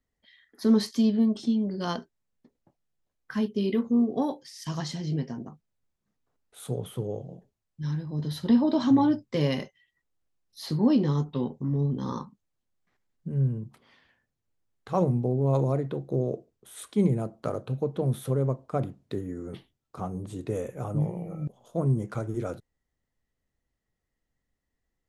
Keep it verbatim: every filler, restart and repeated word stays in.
そのスティーブン・キングが書いている本を探し始めたんだ。そうそなるほど。それほどハう。うマるっん。てすごいなと思うな。うん。多分僕は割とこう好きになったらとことんそればっかりっていう感じで、あうのん。本に限らず